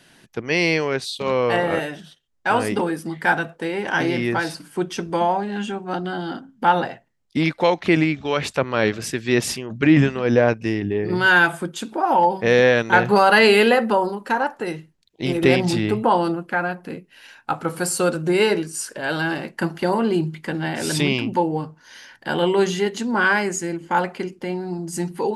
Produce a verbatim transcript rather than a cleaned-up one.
também, ou é só. É, é os Aí, dois no karatê, aí ele faz isso. futebol e a Giovana balé. E qual que ele gosta mais? Você vê assim o brilho no olhar dele. Mas futebol. É, é, né? Agora ele é bom no karatê. Ele é muito Entendi. bom no karatê. A professora deles, ela é campeã olímpica, né? Ela é muito Sim. boa. Ela elogia demais. Ele fala que ele tem um desenvol-